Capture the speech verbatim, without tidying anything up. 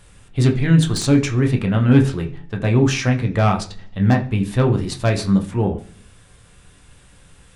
His appearance was so terrific and unearthly that they all shrank aghast, and Matt B fell with his face on the floor.